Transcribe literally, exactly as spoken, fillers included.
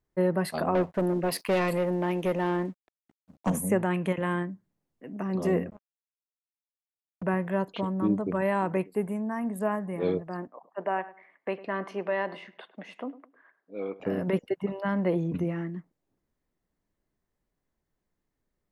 Eee, başka Anladım. Avrupa'nın başka yerlerinden gelen, Hı hı. Asya'dan gelen, eee, bence Anladım. Belgrad bu anlamda Kesinlikle. bayağı beklediğimden güzeldi yani. Evet. Ben o kadar beklentiyi bayağı düşük tutmuştum. Evet, Eee, evet. beklediğimden de iyiydi yani.